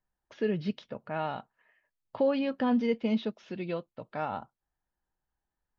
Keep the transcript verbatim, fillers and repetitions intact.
する時期とか、こういう感じで転職するよとか、